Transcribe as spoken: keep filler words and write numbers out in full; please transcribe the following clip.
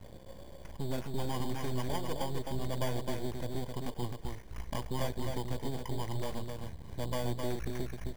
Если мы можем еще на мод дополнительно добавить здесь катушку такую аккуратненькую катушку, можем даже добавить еще чуть-чуть